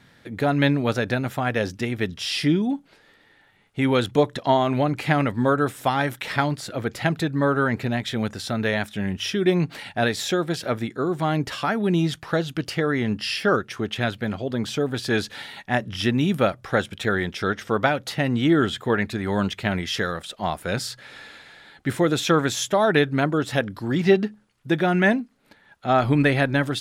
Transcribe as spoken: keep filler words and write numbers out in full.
gunman was identified as David Chu. He was booked on one count of murder, five counts of attempted murder in connection with the Sunday afternoon shooting at a service of the Irvine Taiwanese Presbyterian Church, which has been holding services at Geneva Presbyterian Church for about ten years, according to the Orange County Sheriff's Office. Before the service started, members had greeted the gunman, uh, whom they had never